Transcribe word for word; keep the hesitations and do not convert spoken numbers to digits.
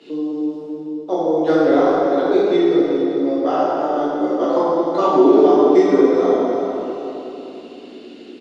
Ừm, không nhân rồi đó, thì đóng cái kim rồi thì mà bà bà bà bà không có mũi bà không kiếm được nữa.